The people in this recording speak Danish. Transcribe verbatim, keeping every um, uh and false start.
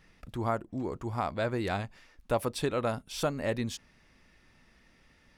Du har et ur, du har, hvad ved jeg, der fortæller dig, sådan er din